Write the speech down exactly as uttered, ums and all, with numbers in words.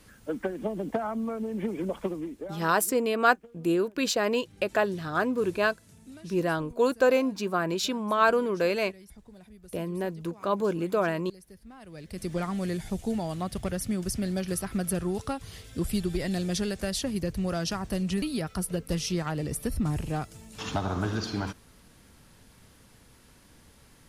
ह्या सिनेमांत देवपिश्यांनी एका ल्हान भुरग्याक भिरांकूळ तरेन जिवानशीं मारून उडयलें तेन्ना दुकां भरलीं दोळ्यांनी. الكاتب العام للحكومة والناطق الرسمي باسم المجلس أحمد زروق يفيد بأن المجلة شهدت مراجعة جدية قصد التشجيع على الاستثمار.